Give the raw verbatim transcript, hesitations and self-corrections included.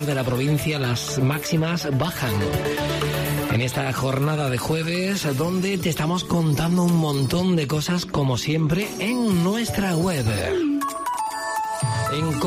de la provincia las máximas bajan. En esta jornada de jueves, donde te estamos contando un montón de cosas, como siempre, en nuestra web. En